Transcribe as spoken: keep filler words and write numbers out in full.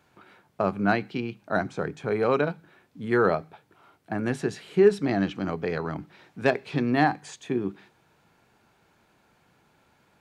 of Nike, or I'm sorry, Toyota Europe. And this is his management Obeya room that connects to